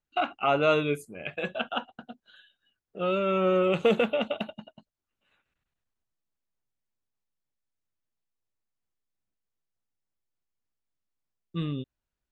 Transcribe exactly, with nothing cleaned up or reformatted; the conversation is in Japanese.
あるあるですね。うーん。うん。